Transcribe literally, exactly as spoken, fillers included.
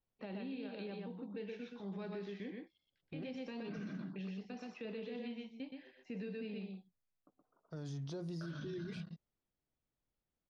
Italie, il y a beaucoup de belles choses qu'on voit dessus. Et l'Espagne aussi. Je ne sais pas si tu as déjà visité ces deux pays. Euh, j'ai déjà visité, oui.